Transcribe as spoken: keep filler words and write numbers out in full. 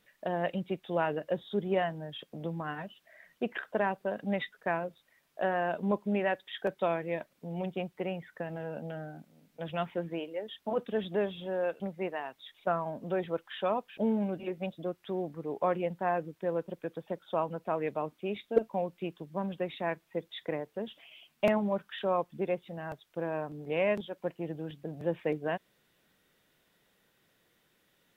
uh, intitulada Açorianas do Mar, e que retrata, neste caso, uh, uma comunidade pescatória muito intrínseca na, na, nas nossas ilhas. Outras das uh, novidades são dois workshops, um no dia vinte de outubro, orientado pela terapeuta sexual Natália Bautista, com o título Vamos Deixar de Ser Discretas. É um workshop direcionado para mulheres a partir dos dezasseis anos.